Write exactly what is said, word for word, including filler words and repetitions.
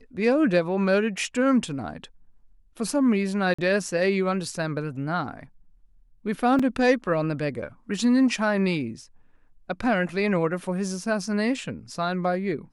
The old devil murdered Sturm tonight. For some reason I dare say you understand better than I. We found a paper on the beggar, written in Chinese, apparently an order for his assassination, signed by you.